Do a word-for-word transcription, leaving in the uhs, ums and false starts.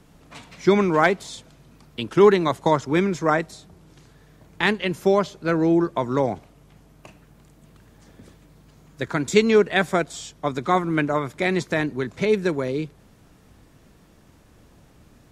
human rights, including, of course, women's rights, and enforce the rule of law. The continued efforts of the government of Afghanistan will pave the way